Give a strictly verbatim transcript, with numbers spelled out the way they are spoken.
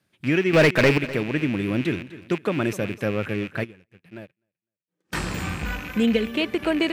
இறுதி வரை கடைபிடிக்க உறுதிமொழி ஒன்றில் துக்கம் அனுசரித்தவர்கள் கையெழுத்திட்டனர். நீங்கள் கேட்டுக்கொண்டிருப்பது